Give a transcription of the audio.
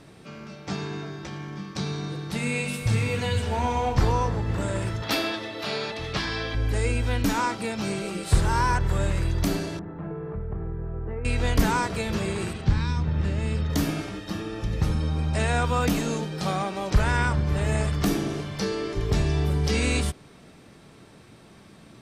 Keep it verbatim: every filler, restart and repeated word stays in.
These feelings won't go away. They even knocking me sideways. They even knocking me out there. Whenever you come around there.